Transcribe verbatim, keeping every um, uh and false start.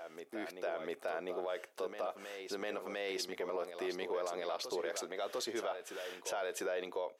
mitään, yhtään niin mitään, niin kuin vaikka tota, The Man of Maze, mikä me luettiin Miku Elangel Asturiaksi, mikä on tosi hyvä. Sääli, että sitä ei niin kuin